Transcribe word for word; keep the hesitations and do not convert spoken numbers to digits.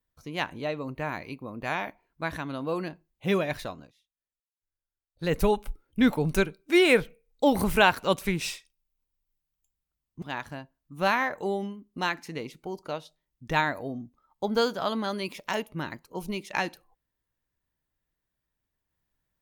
Ja, jij woont daar, ik woon daar. Waar gaan we dan wonen? Heel erg anders. Let op, nu komt er weer ongevraagd advies. Vragen, waarom maakt ze deze podcast? Daarom. Omdat het allemaal niks uitmaakt of niks uit